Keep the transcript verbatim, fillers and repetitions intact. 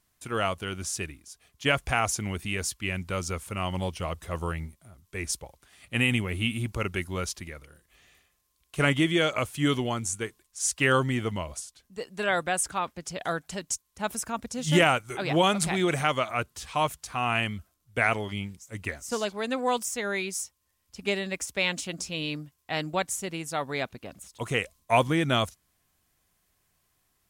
that are out there, the cities. Jeff Passan with E S P N does a phenomenal job covering uh, baseball. And anyway, he he put a big list together. Can I give you a, a few of the ones that scare me the most? Th- that are our best competition, our t- t- toughest competition? Yeah, the oh, yeah. ones okay. we would have a, a tough time battling against. So, like, we're in the World Series to get an expansion team, and what cities are we up against? Okay, oddly enough,